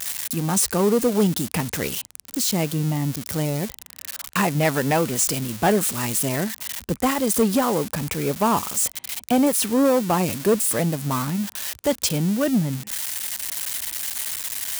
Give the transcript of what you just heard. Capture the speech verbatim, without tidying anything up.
You must go to the Winkie Country," the Shaggy Man declared. "I've never noticed any butterflies there, but that is the Yellow Country of Oz, and it's ruled by a good friend of mine, the Tin Woodman."